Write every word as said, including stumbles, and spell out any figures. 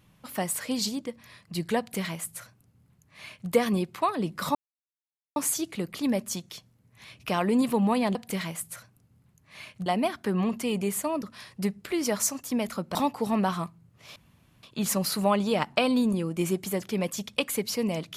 surface rigide du globe terrestre. Dernier point, les grands cycles climatiques, car le niveau moyen du globe terrestre. La mer peut monter et descendre de plusieurs centimètres par grand courant marin. Ils sont souvent liés à El Niño, des épisodes climatiques exceptionnels